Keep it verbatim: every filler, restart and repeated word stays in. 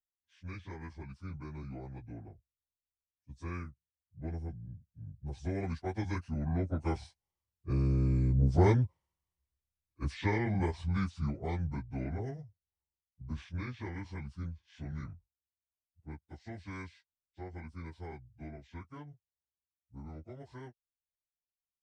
שני שערי חליפין בין היואן לדולר. שצא, בואו נחזור על המשפט הזה כי הוא לא כל כך אה, מובן. אפשר להחליף יואן בדולר בשני שערי חליפין שונים. תחשוב שיש שער חליפין אחד דולר שקל, ובמקום אחר